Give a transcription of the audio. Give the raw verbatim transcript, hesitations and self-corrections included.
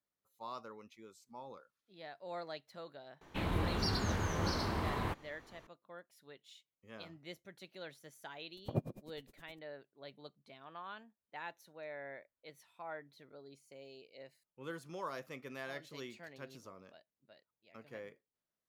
father when she was smaller. Yeah, or like Toga. Their type of quirks, which yeah. in this particular society would kind of like look down on. That's where it's hard to really say if. Well, there's more, I think, and that actually touches evil, on it. But, but yeah. Okay.